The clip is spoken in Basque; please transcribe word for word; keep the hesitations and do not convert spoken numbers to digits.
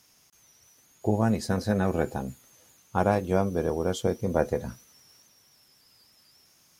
Kuban izan zen haurretan, hara joan bere gurasoekin batera.